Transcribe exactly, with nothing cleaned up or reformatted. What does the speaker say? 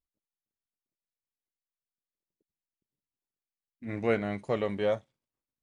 Bueno, en Colombia.